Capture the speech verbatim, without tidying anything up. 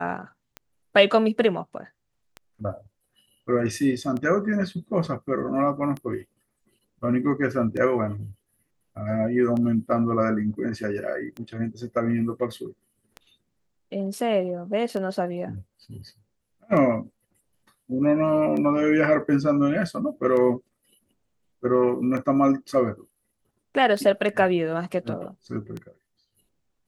para ir con mis primos, pues. Claro. Pero ahí sí, Santiago tiene sus cosas, pero no la conozco bien. Lo único que Santiago, bueno, ha ido aumentando la delincuencia allá y mucha gente se está viniendo para el sur. ¿En serio? ¿Ves? Eso no sabía. Sí, sí. Bueno, uno no, no debe viajar pensando en eso, ¿no? Pero, pero no está mal saberlo. Claro, ser precavido más que todo. Ser precavido.